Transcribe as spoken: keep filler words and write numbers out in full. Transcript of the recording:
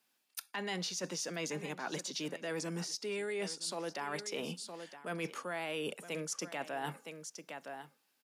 And then she said this amazing thing about liturgy, that there is a mysterious solidarity when we pray things together, things together.